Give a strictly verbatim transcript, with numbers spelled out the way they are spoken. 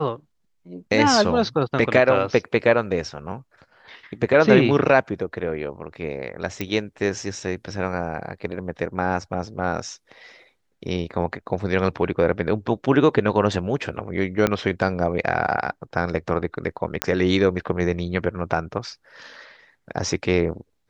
Nada, algunas Eso, cosas están pecaron, pe- conectadas. pecaron de eso, ¿no? Y pecaron también muy Sí, rápido, creo yo, porque las siguientes ya se empezaron a, a querer meter más, más, más, y como que confundieron al público de repente. Un pu- público que no conoce mucho, ¿no? Yo, yo no soy tan, ave- a- tan lector de, de cómics. He leído mis cómics de niño, pero no tantos. Así que